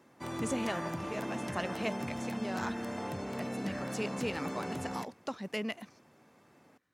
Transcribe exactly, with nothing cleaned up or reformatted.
Niin se helpotti hirveästi, että saa niinku hetkeksi jättää. Että niinku, si- siinä mä koen, että se auttoi. Että ei ne...